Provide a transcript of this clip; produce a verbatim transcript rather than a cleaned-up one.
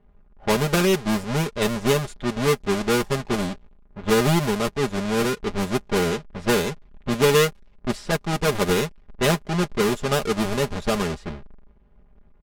শনিবাৰে Disney M G M studio পৰিদৰ্শন কৰি জেৰী মোনাকো জুনিয়ৰে অভিযোগ কৰে যে টিগেৰে ইচ্ছাকৃতভাৱে তেওঁক কোনো প্ৰৰোচনা অবিহনে ঘোচা মাৰিছিল।